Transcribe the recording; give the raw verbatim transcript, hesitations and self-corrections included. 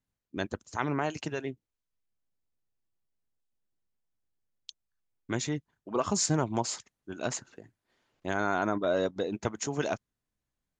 ما انت بتتعامل معايا ليه كده ليه؟ ماشي، وبالاخص هنا في مصر للاسف يعني. يعني انا أنا ب... ب... انت بتشوف الأف...